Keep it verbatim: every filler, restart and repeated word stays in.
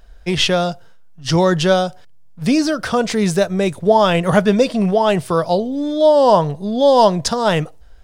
Croatia, Georgia. These are countries that make wine or have been making wine for a long, long time.